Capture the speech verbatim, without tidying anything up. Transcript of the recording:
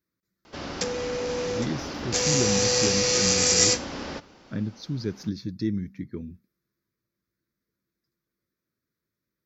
Sie ist für viele Moslems in der Welt eine zusätzliche Demütigung.